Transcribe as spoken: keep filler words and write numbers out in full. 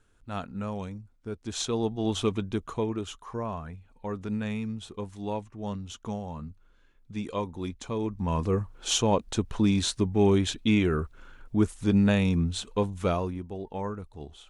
not knowing that the syllables of a Dakota's cry are the names of loved ones gone, the ugly toad mother sought to please the boy's ear with the names of valuable articles.